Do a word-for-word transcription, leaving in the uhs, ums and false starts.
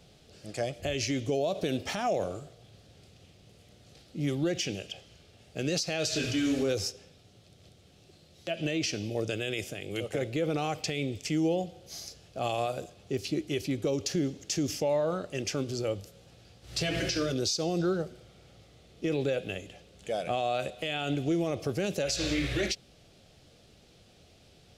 Okay. As you go up in power, you richen it. And this has to do with detonation more than anything. We've okay. got given octane fuel. Uh, if you if you go too too far in terms of temperature in the cylinder, it'll detonate. Got it. Uh, and we want to prevent that, so we rich